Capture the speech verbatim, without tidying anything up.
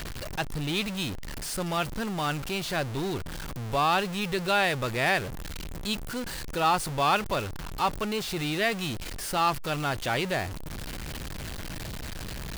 Athlete गी समर्थन मानकें शा दूर बार गी डगाए बगैर इक क्रासबार पर अपने शरीरै गी साफ करना चाहिदा ऐ।